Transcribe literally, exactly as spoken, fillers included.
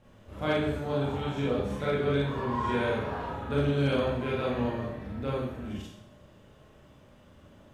Fajnych młodych ludzi od starego rynku, gdzie dominują, wiadomo, do